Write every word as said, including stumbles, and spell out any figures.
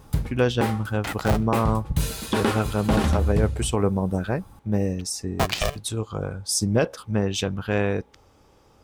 Puis là, j'aimerais vraiment, j'aimerais vraiment travailler un peu sur le mandarin, mais c'est c'est dur euh, s'y mettre, mais j'aimerais